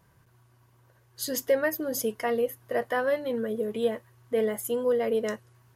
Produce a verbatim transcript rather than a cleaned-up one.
Sus temas musicales trataban en mayoría de la singularidad.